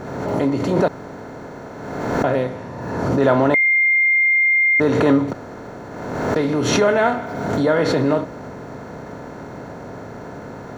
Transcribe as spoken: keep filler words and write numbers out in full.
en distintas de, de la moneda, del que se ilusiona y a veces no